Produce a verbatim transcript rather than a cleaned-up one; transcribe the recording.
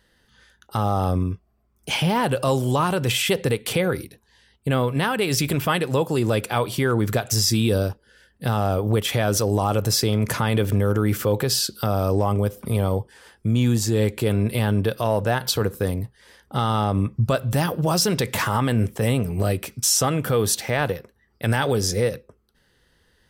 um, had a lot of the shit that it carried. You know, nowadays you can find it locally. Like out here, we've got Zia, uh, which has a lot of the same kind of nerdery focus, uh, along with, you know, music and, and all that sort of thing. Um, but that wasn't a common thing. Like Suncoast had it, and that was it.